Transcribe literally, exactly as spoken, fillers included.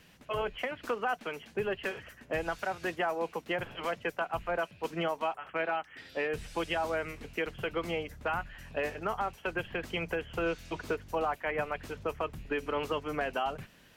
To ciężko zacząć. Tyle się e, naprawdę działo. Po pierwsze właśnie ta afera spodniowa, afera e, z podziałem pierwszego miejsca, e, no a przede wszystkim też e, sukces Polaka Jana Krzysztofa Dudy, brązowy medal.